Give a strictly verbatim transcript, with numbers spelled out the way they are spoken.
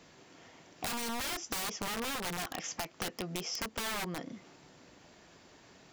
And in those days women were not expected to be superwomen.